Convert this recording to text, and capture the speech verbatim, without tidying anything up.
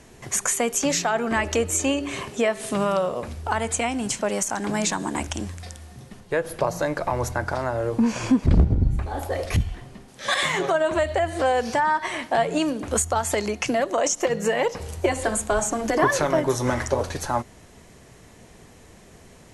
Սկսեցի, շարունակեցի և արեցի այն, ինչ որ ես անում էի ժամանակին։ Երբ սպասենք ամուսնական արարողությանը։ Սպասենք։ Որովհետև դա իմ սպասելիքն է, ոչ թե ձեր։ Ես եմ սպասում դրան։ Գուցե մենք ուզում ենք տորտից համ